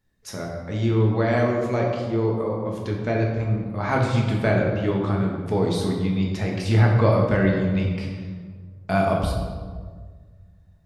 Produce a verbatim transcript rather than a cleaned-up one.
So, are you aware of like your of developing, or how did you develop your kind of voice or unique take? Because you have got a very unique uh, obs-